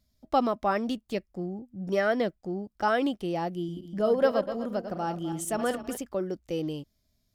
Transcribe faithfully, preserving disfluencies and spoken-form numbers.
ಉಪಮ ಪಾಂಡಿತ್ಯಕ್ಕೂ ಜ್ಞಾನಕ್ಕೂ ಕಾಣಿಕೆಯಾಗಿ ಗೌರವಪೂರ್ವಕವಾಗಿ ಸಮರ್ಪಿಸಿಕೊಳ್ಳುತ್ತೇನೆ.